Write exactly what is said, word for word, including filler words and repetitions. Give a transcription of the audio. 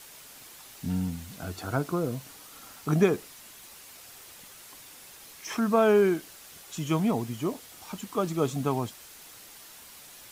음. 아 잘할 거예요. 근데 출발 지점이 어디죠? 파주까지 가신다고 하셨